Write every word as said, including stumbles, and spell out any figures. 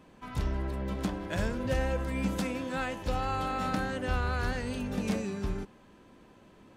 And everything I thought I knew